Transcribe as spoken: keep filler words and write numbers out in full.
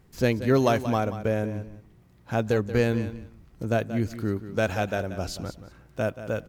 think your life might have been had there been that youth group that had that investment, that that